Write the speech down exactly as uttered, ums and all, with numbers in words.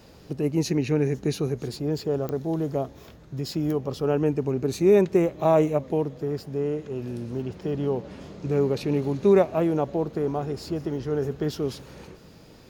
De quince millones de pesos de Presidencia de la República decidido personalmente por el presidente, hay aportes del Ministerio de Educación y Cultura, hay un aporte de más de siete millones de pesos